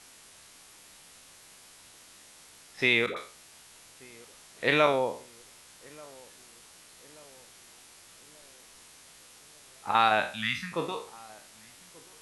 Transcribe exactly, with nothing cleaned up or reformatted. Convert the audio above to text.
Sì, e lavo... Ah, ¿le dicen coto?